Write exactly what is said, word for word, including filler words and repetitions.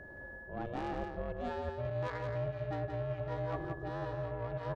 ولا تجادل عن الذين يختارون